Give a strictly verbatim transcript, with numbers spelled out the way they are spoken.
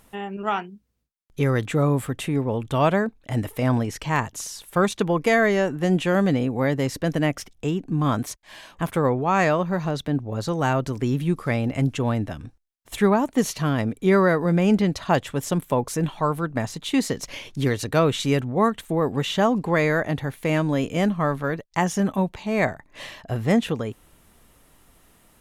and run. Ira drove her two-year-old daughter and the family's cats, first to Bulgaria, then Germany, where they spent the next eight months. After a while, her husband was allowed to leave Ukraine and join them. Throughout this time, Ira remained in touch with some folks in Harvard, Massachusetts. Years ago, she had worked for Rochelle Greer and her family in Harvard as an au pair. Eventually,